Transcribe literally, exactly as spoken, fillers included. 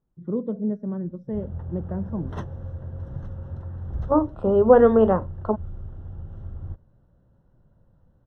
disfruto el fin de semana, entonces me canso mucho. Ok, bueno, mira, como